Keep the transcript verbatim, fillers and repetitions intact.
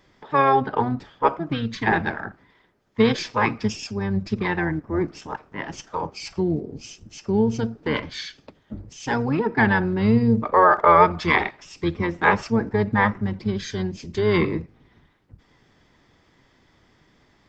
piled on top of each other. Fish like to swim together in groups like this called schools, schools of fish. So we are going to move our objects because that's what good mathematicians do.